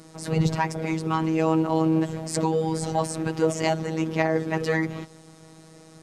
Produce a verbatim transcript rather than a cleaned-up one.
Swedish taxpayers' money on, on schools, hospitals, elderly care, better